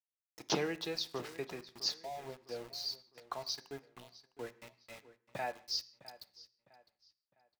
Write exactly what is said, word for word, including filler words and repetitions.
The carriages were fitted with small windows and consequently were nicknamed "paddies".